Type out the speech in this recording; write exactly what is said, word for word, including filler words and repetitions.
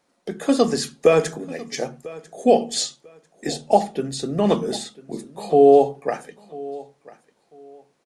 Because of this vertical nature, Quartz is often synonymous with Core Graphics.